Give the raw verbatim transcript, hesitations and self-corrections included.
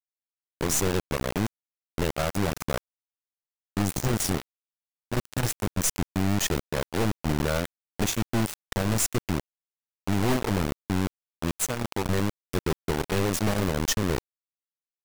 עוזרת במאים, מירב יפמן. ובכל זאת, פודקאסט הפסקולים של תיאטרון אמונה, בשיתוף כאן הסכתים. ניהול אומנותי, ניצן כהן ודוקטור ארז מעיין שלום.